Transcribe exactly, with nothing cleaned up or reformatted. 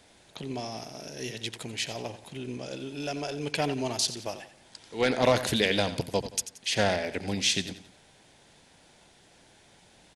كل ما يعجبكم إن شاء الله، كل ما المكان المناسب لباله. وين أراك في الإعلام بالضبط؟ شاعر، منشد؟